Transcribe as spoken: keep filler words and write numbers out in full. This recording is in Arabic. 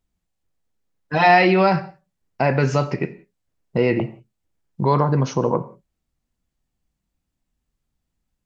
ايوه. اي بالظبط كده. هي دي. جوه الروح دي مشهوره برضه.